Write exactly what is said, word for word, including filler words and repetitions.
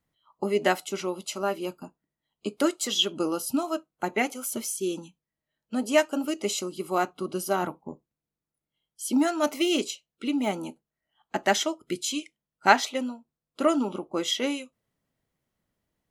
увидав чужого человека, и тотчас же было снова попятился в сени. Но дьякон вытащил его оттуда за руку. Семен Матвеевич, племянник, отошел к печи, кашлянул, тронул рукой шею